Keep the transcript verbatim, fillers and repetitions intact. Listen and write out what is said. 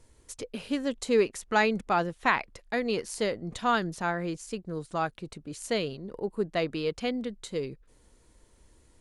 hitherto explained by the fact only at certain times are his signals likely to be seen, or could they be attended to?